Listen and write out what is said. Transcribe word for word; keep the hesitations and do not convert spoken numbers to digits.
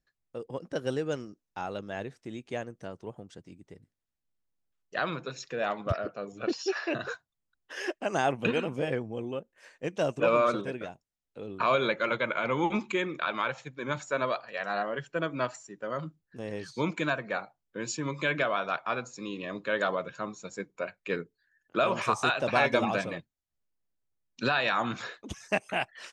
هو انت غالبا على معرفتي ليك يعني انت هتروح ومش هتيجي تاني. يا عم ما تقولش كده يا عم بقى، ما تهزرش. انا عارفك، انا فاهم والله. انت لا هتروح ومش بقول لك، هترجع. قول لي. هقول لك اقول لك انا انا ممكن على معرفتي بنفسي انا بقى، يعني على معرفتي انا بنفسي تمام. ماشي. ممكن ارجع، ماشي، ممكن ارجع بعد عدد سنين، يعني ممكن ارجع بعد خمسة ستة كده، لو خمسة ستة حققت حاجة بعد جامدة العشرة. هناك. لا يا عم.